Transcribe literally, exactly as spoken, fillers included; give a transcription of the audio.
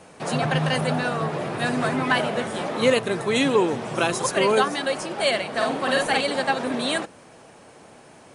Tinha pra trazer meu, meu irmão e meu marido aqui. E ele é tranquilo pra essas Super, coisas? Ele dorme a noite inteira, então quando eu saí ele já tava dormindo.